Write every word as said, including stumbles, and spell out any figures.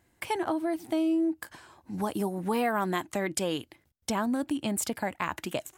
can overthink what you'll wear on that third date. Download the Instacart app to get